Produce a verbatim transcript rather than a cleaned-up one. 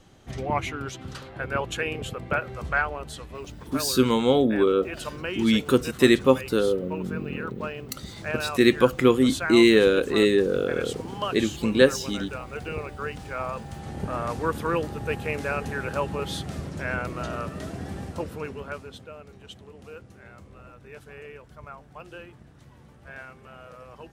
Ou ce moment où, euh, où il, quand il téléporte, euh, quand il téléporte Laurie et, euh, et, euh, et Looking Glass, il...